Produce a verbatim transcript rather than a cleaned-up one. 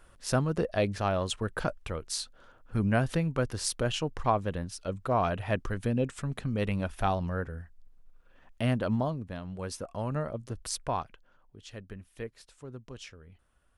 Some of the exiles were cutthroats, whom nothing but the special providence of God had prevented from committing a foul murder. And among them was the owner of the spot which had been fixed for the butchery.